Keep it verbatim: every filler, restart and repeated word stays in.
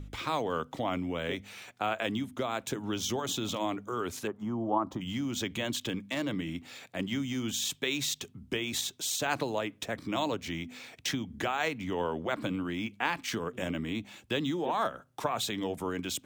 power, Quan Wei, uh, and you've got resources on Earth that you want to use against an enemy, and you use space-based satellite technology to guide your weaponry at your enemy, then you are crossing over into space.